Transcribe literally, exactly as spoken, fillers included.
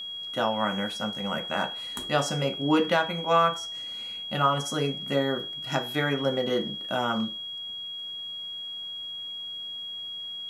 Delrin or something like that. They also make wood dapping blocks, and honestly they have very limited um,